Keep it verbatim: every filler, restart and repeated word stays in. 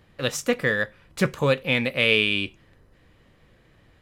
the sticker to put in a